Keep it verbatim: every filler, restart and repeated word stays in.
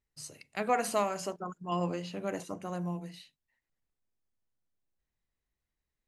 Não sei. Agora só, é só telemóveis. Agora é só telemóveis.